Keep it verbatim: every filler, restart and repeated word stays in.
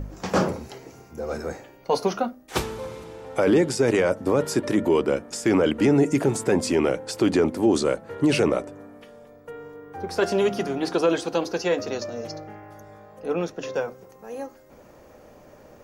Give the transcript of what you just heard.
Давай, давай. Толстушка? Олег Заря, двадцать три года, сын Альбины и Константина, студент вуза, не женат. Ты, кстати, не выкидывай, мне сказали, что там статья интересная есть. Я вернусь, почитаю. Поехали.